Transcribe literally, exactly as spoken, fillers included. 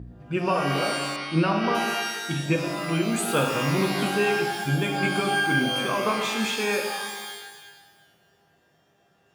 bir varlığa inanma ihtiyacı duymuş zaten. Bunu kuzeye gittiğinde bir gök gürültüyor. Adam şimşeğe